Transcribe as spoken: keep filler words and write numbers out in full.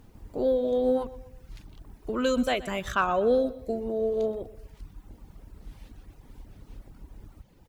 กูกูลืมใส่ใจเขากู